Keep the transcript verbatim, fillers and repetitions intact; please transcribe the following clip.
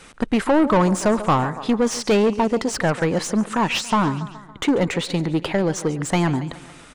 But before going so far, he was stayed by the discovery of some fresh sign, too interesting to be carelessly examined.